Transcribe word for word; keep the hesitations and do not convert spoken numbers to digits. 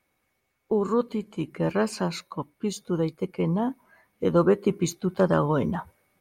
Urrutitik erraz asko piztu daitekeena edo beti piztuta dagoena.